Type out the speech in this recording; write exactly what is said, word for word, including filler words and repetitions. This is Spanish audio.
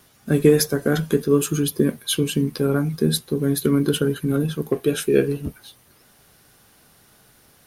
Hay que destacar que todos sus integrantes tocan instrumentos originales o copias fidedignas.